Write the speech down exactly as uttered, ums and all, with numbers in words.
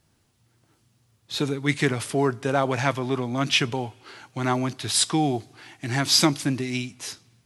so that we could afford that I would have a little Lunchable when I went to school and have something to eat.